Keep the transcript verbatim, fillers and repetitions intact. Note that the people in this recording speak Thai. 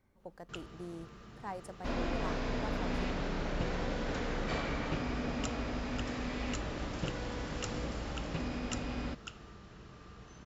ปกติดีใครจะไปรู้ล่ะว่าเขาคิด